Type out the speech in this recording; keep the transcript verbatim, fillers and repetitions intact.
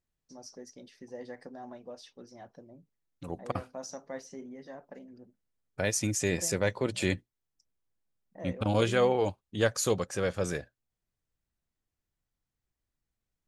umas coisas que a gente fizer, já que a minha mãe gosta de cozinhar também. Aí eu já Opa, faço a parceria, já aprendo. vai sim, você você vai Aprendo. curtir. É, eu Então hoje é hoje, o yakisoba que você vai fazer.